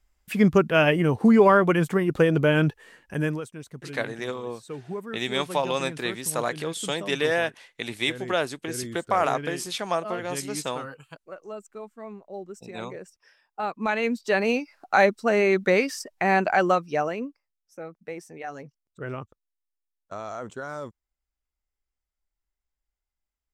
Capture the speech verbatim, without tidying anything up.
if you can put, uh, you know, who you are, what instrument you play in the band, and then listeners can put it Cara, in ele, eu- so whoever ele mesmo feels like falou na jumping in first entrevista and lá wants que to é o introduce sonho dele themselves, go for é. it. Ele veio pro Ready, Brasil pra ele se ready, preparar pra ele steady. ser chamado pra jogar na Jaggy, you seleção. start. Let, let's go from oldest to Entendeu? youngest. Uh, my name's Jenny. I play bass and I love yelling. So bass and yelling. Right on. Uh, I'm Trav.